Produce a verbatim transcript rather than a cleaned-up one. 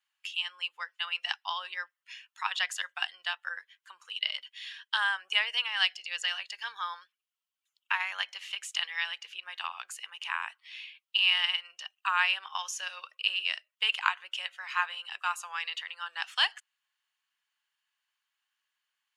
can leave work knowing that all your projects are buttoned up or completed. Um, the other thing I like to do is I like to come home. I like to fix dinner. I like to feed my dogs and my cat. And I am also a big advocate for having a glass of wine and turning on Netflix.